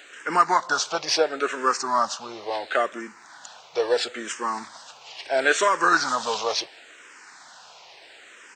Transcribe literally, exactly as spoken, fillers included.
In my book, there's fifty-seven different restaurants we've um, copied the recipes from, and it's our version of those recipes.